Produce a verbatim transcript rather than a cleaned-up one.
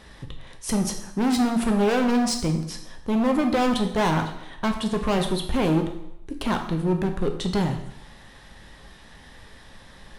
Since, reasoning from their own instincts, they never doubted that, after the price was paid, the captive would be put to death.